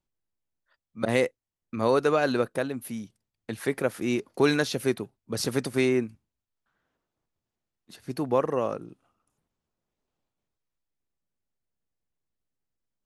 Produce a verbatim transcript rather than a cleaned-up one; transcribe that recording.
ما هي ما هو ده بقى اللي بتكلم فيه. الفكرة في ايه؟ كل الناس شافته، بس شافته فين؟ شافته بره ال...